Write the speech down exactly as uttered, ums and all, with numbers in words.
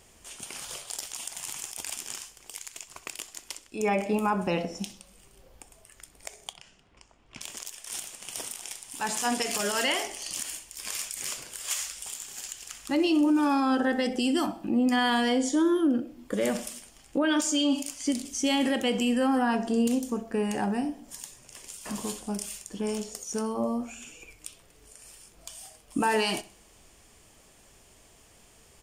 Y aquí más verde. Bastante colores. No hay ninguno repetido, ni nada de eso, creo. Bueno, sí, sí, sí hay repetido aquí, porque, a ver. cinco, cuatro, tres, dos. Vale.